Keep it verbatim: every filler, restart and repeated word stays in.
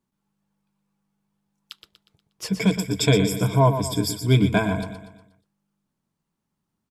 To cut to the chase, the harvest was really bad.